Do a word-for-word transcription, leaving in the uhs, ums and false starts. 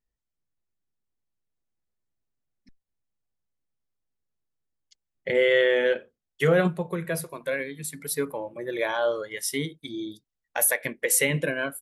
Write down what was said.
Eh, yo era un poco el caso contrario, yo siempre he sido como muy delgado y así, y hasta que empecé a entrenar